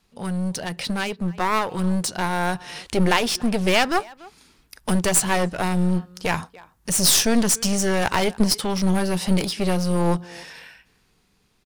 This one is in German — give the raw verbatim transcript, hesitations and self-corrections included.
und äh, Kneipen, Bar und äh, dem leichten Gewerbe. Und deshalb, ähm, ja, es ist schön, dass diese alten historischen Häuser, finde ich, wieder so